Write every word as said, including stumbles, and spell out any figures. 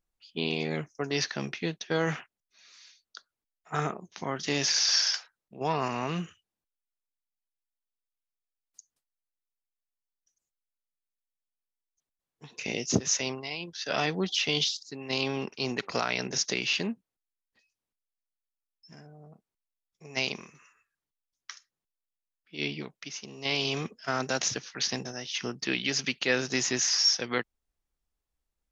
here for this computer. Uh, for this one, okay, it's the same name. So I would change the name in the client station. Uh, name. View your P C name. Uh, that's the first thing that I should do, just because this is a very